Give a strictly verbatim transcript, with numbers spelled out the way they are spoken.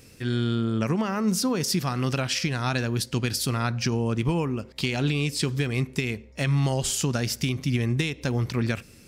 il romanzo e si fanno trascinare da questo personaggio di Paul, che all'inizio ovviamente è mosso da istinti di vendetta contro gli arcani